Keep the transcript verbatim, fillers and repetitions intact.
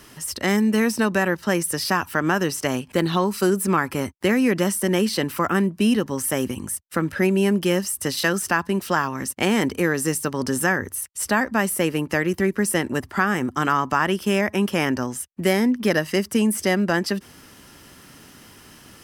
And there's no better place to shop for Mother's Day than Whole Foods Market. They're your destination for unbeatable savings, from premium gifts to show-stopping flowers and irresistible desserts. Start by saving thirty-three percent with Prime on all body care and candles. Then get a fifteen-stem bunch of